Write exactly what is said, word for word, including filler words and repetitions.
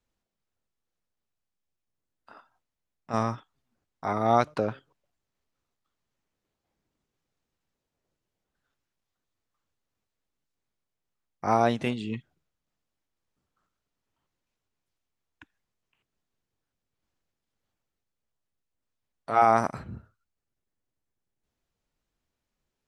Ah, ah, tá. Ah, entendi. Ah,